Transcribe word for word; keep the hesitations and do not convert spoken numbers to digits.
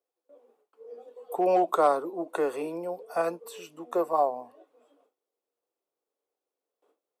Colocar o carrinho antes do cavalo.